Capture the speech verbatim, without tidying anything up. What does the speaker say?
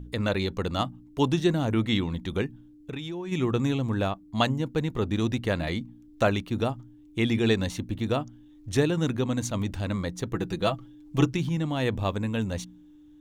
എന്നറിയപ്പെടുന്ന പൊതുജനാരോഗ്യ യൂണിറ്റുകൾ റിയോയിലുടനീളമുള്ള മഞ്ഞപ്പനി പ്രതിരോധിക്കാനായി തളിക്കുക, എലികളെ നശിപ്പിക്കുക, ജലനിർഗമന സംവിധാനം മെച്ചപ്പെടുത്തുക, വൃത്തിഹീനമായ ഭവനങ്ങൾ നശി